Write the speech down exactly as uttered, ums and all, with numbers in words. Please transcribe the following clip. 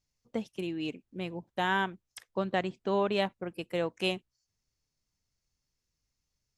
escribir, me gusta contar historias porque creo que